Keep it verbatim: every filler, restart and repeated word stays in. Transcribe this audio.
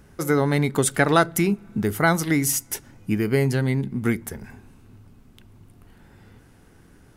de Domenico Scarlatti, de Franz Liszt y de Benjamin Britten.